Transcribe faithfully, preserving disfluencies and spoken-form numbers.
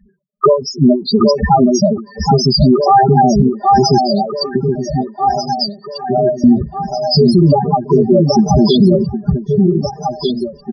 God's nature is character. This is who I am. This is life. This is who I am. So, so that I can be